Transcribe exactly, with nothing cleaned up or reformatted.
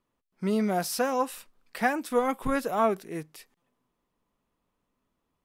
Me myself can't work without it.